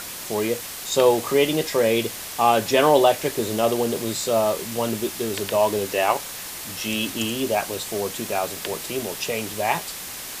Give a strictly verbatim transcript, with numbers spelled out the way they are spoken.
for you. So creating a trade. Uh, General Electric is another one that was uh, one that was a dog in the Dow. G E, that was for two thousand fourteen. We'll change that.